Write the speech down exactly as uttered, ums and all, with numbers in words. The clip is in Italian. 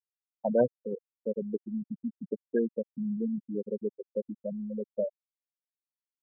Adesso sarebbe finiti tutti per scelta e King Venus li avrebbe portati fino alle tre.